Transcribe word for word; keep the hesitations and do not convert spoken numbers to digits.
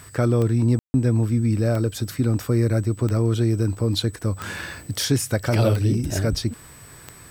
kalorii. Nie będę mówił ile, ale przed chwilą twoje radio podało, że jeden pączek to trzysta kalorii, kalorii tak. z haczykiem.